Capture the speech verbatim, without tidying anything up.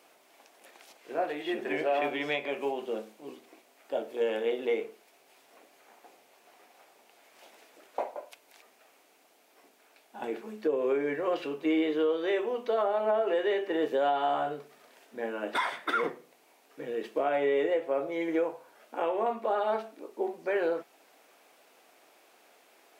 La legge interesa... Si prima che cosa, caffè e lei. Hai fatto uno sottiso di buttare le detrezan, me le spalle di famiglia a un passo con per